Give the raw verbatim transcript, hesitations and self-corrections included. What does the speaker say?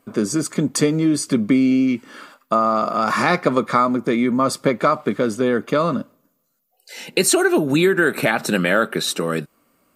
This, this continues to be uh, a heck of a comic that you must pick up because they are killing it. It's sort of a weirder Captain America story.